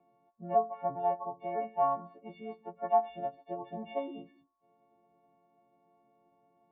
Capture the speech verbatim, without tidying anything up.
Not have local dairy farms is used for production of Stilton cheese.